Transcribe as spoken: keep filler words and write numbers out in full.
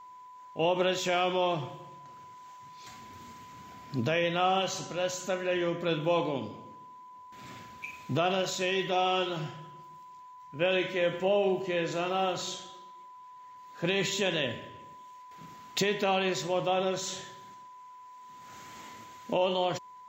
obraćamo, da i nas predstavljaju pred Bogom. Danas je i dan velike pouke za nas, hrišćane. Čitali smo danas ono